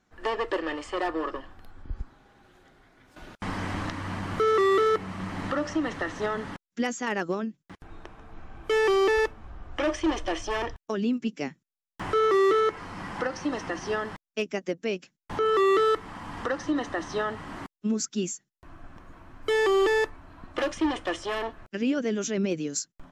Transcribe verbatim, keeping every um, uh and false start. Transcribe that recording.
Debe permanecer a bordo. Próxima estación: Plaza Aragón. Próxima estación: Olímpica. Próxima estación: Ecatepec. Próxima estación: Musquis. Próxima estación: Río de los Remedios.